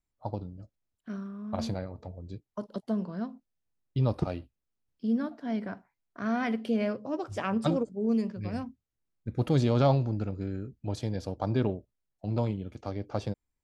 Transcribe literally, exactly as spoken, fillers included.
하거든요. 아, 아시나요? 어떤 건지? 어, 어떤 거요? 이너타이. 이너타이가, 아, 이렇게 허벅지 안쪽으로 안, 모으는 네. 그거요? 근데 보통 이제 여자분들은 그 머신에서 반대로 엉덩이 이렇게 타게 타시는.